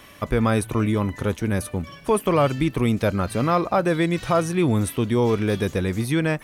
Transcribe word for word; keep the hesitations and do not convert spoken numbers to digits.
pe maestrul Ion Crăciunescu. Fostul arbitru internațional a devenit hazliu în studiourile de televiziune,